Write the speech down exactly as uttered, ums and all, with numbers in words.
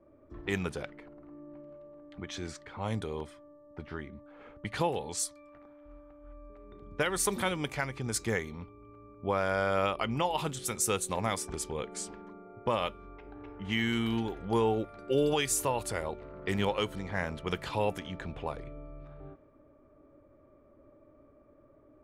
in the deck, which is kind of the dream, because there is some kind of mechanic in this game where I'm not one hundred percent certain on how this works, but you will always start out in your opening hand with a card that you can play.